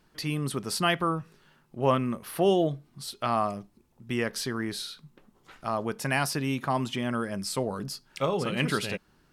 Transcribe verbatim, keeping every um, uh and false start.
teams with the sniper, one full uh, B X series uh, with tenacity, comms jammer, and swords. Oh, so interesting. interesting.